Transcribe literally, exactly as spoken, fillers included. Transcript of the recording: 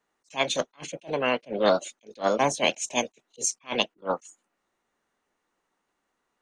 Central African American growth and to a lesser extent Hispanic growth.